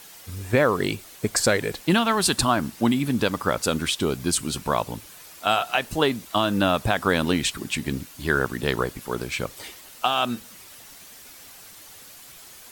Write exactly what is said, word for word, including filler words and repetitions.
very excited. You know, there was a time when even Democrats understood this was a problem. Uh, I played on uh, Pat Gray Unleashed, which you can hear every day right before this show. Um,